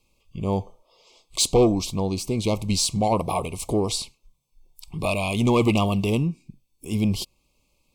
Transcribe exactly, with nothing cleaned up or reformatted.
you know, exposed and all these things. You have to be smart about it, of course. But, uh, you know, every now and then, even